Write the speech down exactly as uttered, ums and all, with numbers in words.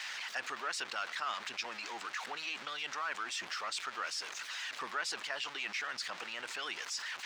at Progressive dot com to join the over twenty-eight million drivers who trust Progressive. Progressive Casualty Insurance Company and Affiliates.